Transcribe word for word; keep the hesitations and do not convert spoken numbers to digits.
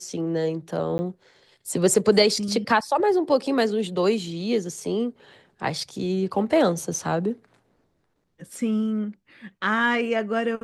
assim, né? Então, se você puder Sim. esticar só mais um pouquinho, mais uns dois dias, assim, acho que compensa, sabe? Sim. Ai, agora eu